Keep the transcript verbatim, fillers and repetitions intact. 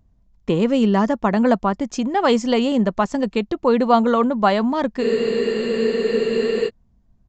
தேவையில்லாத படங்கள பார்த்து சின்ன வயசுலயே இந்த பசங்க கெட்டு போயிடுவாங்களோன்னு பயமா இருக்கு.